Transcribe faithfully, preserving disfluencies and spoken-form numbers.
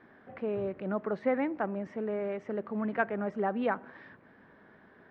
que, que no proceden, también se, le, se les comunica que no es la vía